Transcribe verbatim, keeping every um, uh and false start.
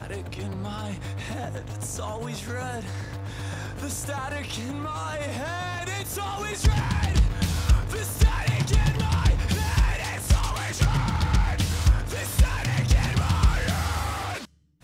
Static in my head, it's always red. The static in my head, it's always red. The static in my head, it's always red. The static in my head.